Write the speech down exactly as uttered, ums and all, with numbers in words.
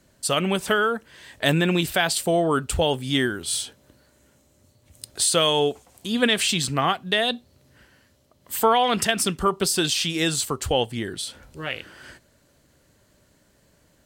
son with her, and then we fast forward twelve years. So even if she's not dead, for all intents and purposes, she is for twelve years. Right.